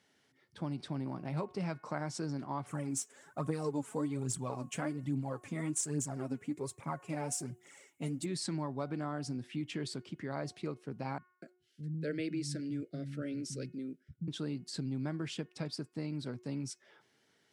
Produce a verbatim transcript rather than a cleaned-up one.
twenty twenty-one. I hope to have classes and offerings available for you as well. I'm trying to do more appearances on other people's podcasts and, and do some more webinars in the future. So keep your eyes peeled for that. There may be some new offerings, like new, potentially some new membership types of things or things